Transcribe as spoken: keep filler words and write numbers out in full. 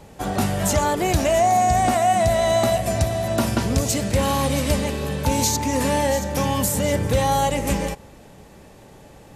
जाने ले मुझे प्यार है, इश्क है, तुमसे प्यार है।